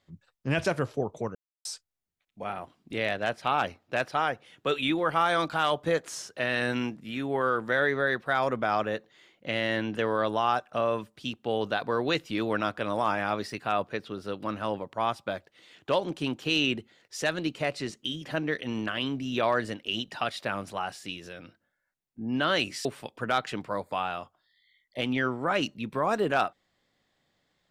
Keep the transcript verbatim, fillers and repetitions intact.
And that's after four quarters. Wow. Yeah, that's high. That's high. But you were high on Kyle Pitts, and you were very, very proud about it. And there were a lot of people that were with you. We're not going to lie. Obviously, Kyle Pitts was a one hell of a prospect. Dalton Kincaid, seventy catches, eight hundred ninety yards, and eight touchdowns last season. Nice production profile. And you're right. You brought it up.